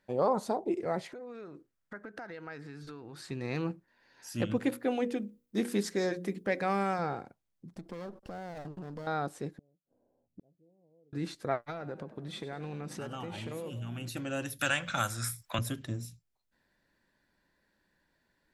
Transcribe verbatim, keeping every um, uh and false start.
Eu, sabe, eu acho que eu frequentaria mais vezes o, o cinema. É Sim. porque fica muito difícil, que a gente tem que pegar uma. Tem que pegar andar cerca de estrada para poder chegar no, na Ah, cidade que não. tem Aí sim, show. realmente é melhor esperar em casa, com certeza.